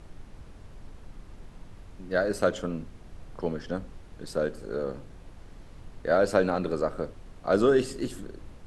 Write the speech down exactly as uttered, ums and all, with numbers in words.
Ja, ist halt schon komisch, ne? Ist halt, äh, ja, ist halt eine andere Sache. Also ich, ich,